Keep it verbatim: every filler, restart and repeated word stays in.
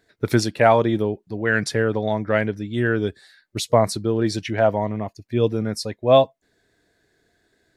the physicality, the the wear and tear, the long grind of the year, the responsibilities that you have on and off the field. And it's like, well,